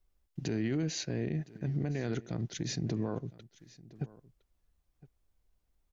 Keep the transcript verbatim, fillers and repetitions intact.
The U S A and many other countries in the world have